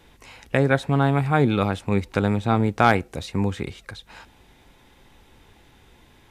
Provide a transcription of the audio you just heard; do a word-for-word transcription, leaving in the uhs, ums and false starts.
Leiras mä näin haillohas muistelemme saami taittas ja musiikkas.